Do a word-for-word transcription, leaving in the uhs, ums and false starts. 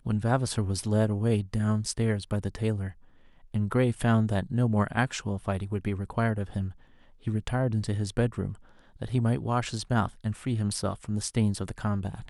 when Vavasor was led away downstairs by the tailor, and Grey found that no more actual fighting would be required of him, he retired into his bedroom, that he might wash his mouth and free himself from the stains of the combat.